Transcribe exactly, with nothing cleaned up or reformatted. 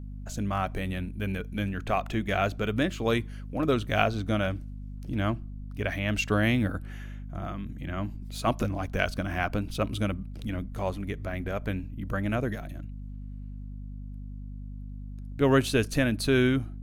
in my opinion, than the, than your top two guys. But eventually, one of those guys is going to, you know, get a hamstring or, um, you know, something like that's going to happen. Something's going to, you know, cause them to get banged up, and you bring another guy in. Bill Rich says ten and two.